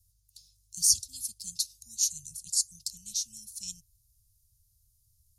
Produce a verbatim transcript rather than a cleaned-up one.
A significant portion of its international fan